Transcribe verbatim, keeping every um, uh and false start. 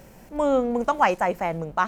มึงมึงต้องไว้ใจแฟนมึงปะ